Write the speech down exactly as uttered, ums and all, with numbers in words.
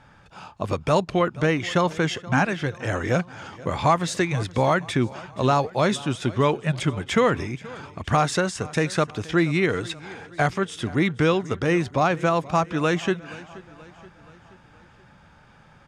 of a Bellport Bay Shellfish Management Area where harvesting is barred to allow oysters to grow into maturity, a process that takes up to three years, efforts to rebuild the bay's bivalve population